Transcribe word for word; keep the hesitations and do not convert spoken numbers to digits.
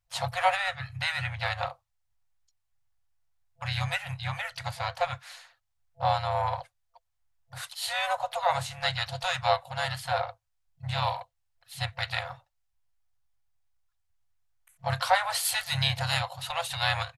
チャクラレベル、レベルみたいな。これ読める、読めるっていうかさ、多分、あの、普通のことかもしんないけど、例えば、この間さ、りょう先輩いたよ。俺、会話せずに、例えば、その人が今、